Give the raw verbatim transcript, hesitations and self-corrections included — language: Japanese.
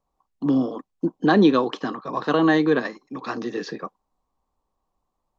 もう何が起きたのかわからないぐらいの感じですよ。